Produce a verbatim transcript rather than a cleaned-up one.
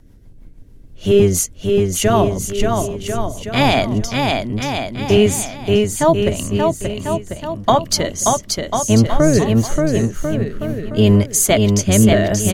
His his job his job job and and and is is helping helping helping Optus Optus improve improve improve in September